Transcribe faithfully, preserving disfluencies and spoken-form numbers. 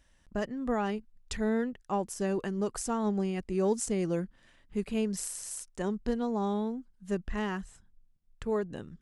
Button-Bright turned also and looked solemnly at the old sailor, who came stumping along the path toward them.